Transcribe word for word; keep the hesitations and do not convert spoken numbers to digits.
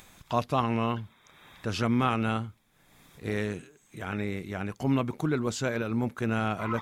قاطعنا، تجمعنا، يعني يعني قمنا بكل الوسائل الممكنة التي